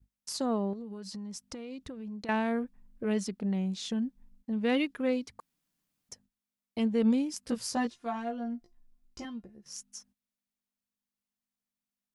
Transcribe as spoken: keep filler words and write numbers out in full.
Saul was in a state of entire resignation and very great quiet in the midst of such violent tempests.